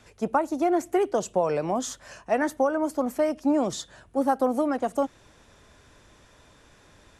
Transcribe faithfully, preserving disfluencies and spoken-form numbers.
Και υπάρχει και ένας τρίτος πόλεμος, ένας πόλεμος των fake news, που θα τον δούμε και αυτό.